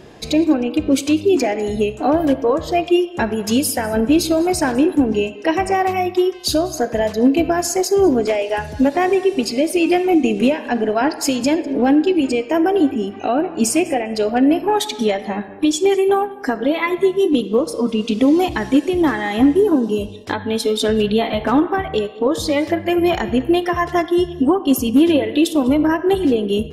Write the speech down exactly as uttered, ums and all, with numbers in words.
होने की पुष्टि की जा रही है और रिपोर्ट्स है कि अभिजीत सावंत भी शो में शामिल होंगे। कहा जा रहा है कि शो सत्रह जून के बाद से शुरू हो जाएगा। बता दें कि पिछले सीजन में दिव्या अग्रवाल सीजन वन की विजेता बनी थी और इसे करण जौहर ने होस्ट किया था। पिछले दिनों खबरें आई थी कि big boss O T T to में आदित्य नारायण भी होंगे। अपने सोशल मीडिया अकाउंट पर एक पोस्ट शेयर करते हुए आदित्य ने कहा था कि वो किसी भी रियलिटी शो में भाग नहीं लेंगे।